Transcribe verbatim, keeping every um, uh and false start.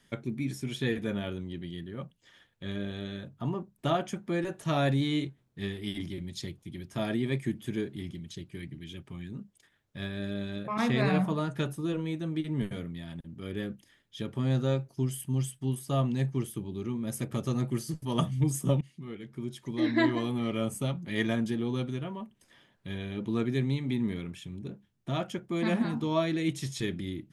farklı bir sürü şey denerdim gibi geliyor. Ee, ama daha çok böyle tarihi e, ilgimi çekti gibi. Tarihi ve kültürü ilgimi çekiyor gibi Japonya'nın. Ee, Vay Şeylere be. falan katılır mıydım bilmiyorum yani. Böyle Japonya'da kurs murs bulsam ne kursu bulurum? Mesela katana kursu falan bulsam böyle kılıç kullanmayı falan öğrensem eğlenceli olabilir ama e, bulabilir miyim bilmiyorum şimdi. Daha çok Hı böyle hani hı. doğayla iç içe bir